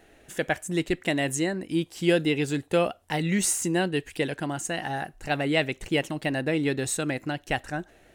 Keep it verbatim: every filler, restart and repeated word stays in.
fait partie de l'équipe canadienne et qui a des résultats hallucinants depuis qu'elle a commencé à travailler avec Triathlon Canada il y a de ça maintenant quatre ans.